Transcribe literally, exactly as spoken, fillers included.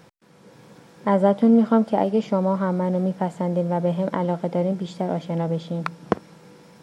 ازتون میخوام که اگه شما هم منو میپسندین و بهم علاقه دارین بیشتر آشنا بشیم.